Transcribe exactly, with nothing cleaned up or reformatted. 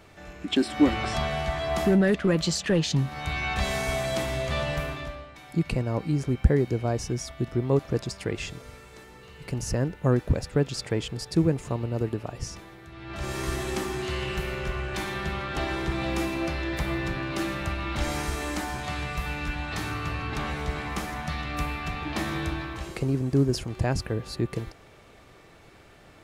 It just works. Remote registration. You can now easily pair your devices with remote registration. You can send or request registrations to and from another device. You can even do this from Tasker, so you can